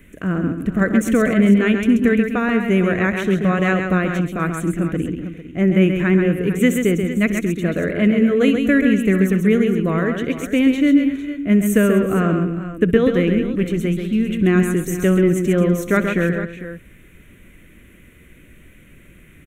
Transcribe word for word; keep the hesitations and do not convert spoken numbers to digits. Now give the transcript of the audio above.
um, department store, and in nineteen thirty-five they were actually bought out by G. Fox and Company, and they kind of existed next to each other. And in the late thirties there was a really large expansion, and so um, the building, which is a huge, massive stone and steel structure,